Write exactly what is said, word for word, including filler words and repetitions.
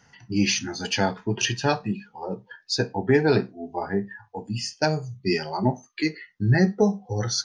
Již na začátku třicátých let se objevily úvahy o výstavbě lanovky nebo horské